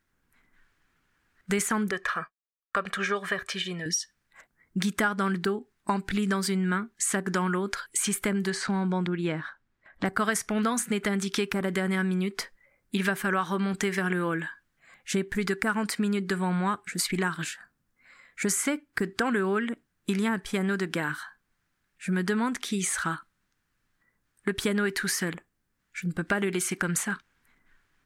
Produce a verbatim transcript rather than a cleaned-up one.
Descente de train, comme toujours vertigineuse. Guitare dans le dos, ampli dans une main, sac dans l'autre, système de son en bandoulière. La correspondance n'est indiquée qu'à la dernière minute. Il va falloir remonter vers le hall. J'ai plus de quarante minutes devant moi, je suis large. Je sais que dans le hall, il y a un piano de gare. Je me demande qui y sera. Le piano est tout seul. Je ne peux pas le laisser comme ça.